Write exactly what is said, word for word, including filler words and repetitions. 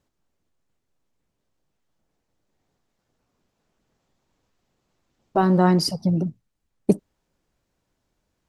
Ben de aynı şekilde.